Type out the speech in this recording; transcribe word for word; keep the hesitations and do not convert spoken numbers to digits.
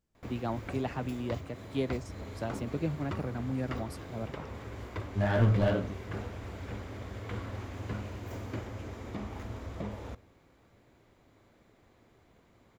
digamos que las habilidades que adquieres. O sea, siento que es una carrera muy hermosa, la verdad. Claro, claro.